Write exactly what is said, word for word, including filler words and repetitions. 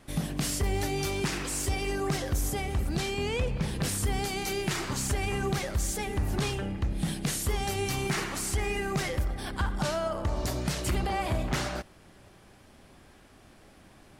Say, say you will save me. Say, say you will save me. Say, say you will. Uh oh, take me back.